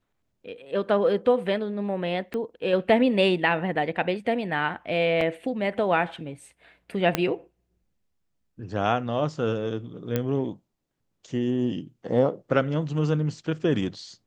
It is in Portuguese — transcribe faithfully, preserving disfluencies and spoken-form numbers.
Eu tô, eu tô vendo no momento. Eu terminei, na verdade, acabei de terminar. É Full Metal Alchemist. Tu já viu? Já, nossa, eu lembro que é, para mim é um dos meus animes preferidos.